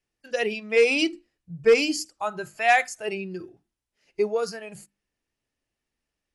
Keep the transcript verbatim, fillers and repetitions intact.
that he made based on the facts that he knew. It was an